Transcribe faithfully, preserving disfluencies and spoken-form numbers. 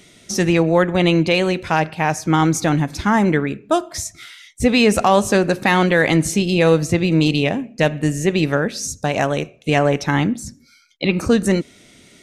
So the award-winning daily podcast, Moms Don't Have Time to Read Books. Zibby is also the founder and C E O of Zibby Media, dubbed the Zibbyverse by L A, the L A Times. It includes an